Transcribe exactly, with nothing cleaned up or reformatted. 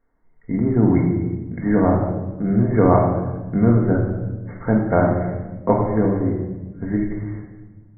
Lisowie, Jura, Mesura, Meuse, Strelpas, Orziorzi, Justice.